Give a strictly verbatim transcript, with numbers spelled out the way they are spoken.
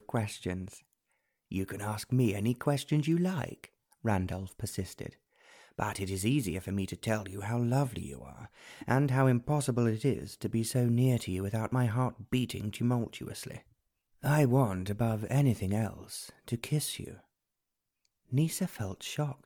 questions. You can ask me any questions you like, Randolph persisted. But it is easier for me to tell you how lovely you are, and how impossible it is to be so near to you without my heart beating tumultuously. I want, above anything else, to kiss you. Nyssa felt shocked.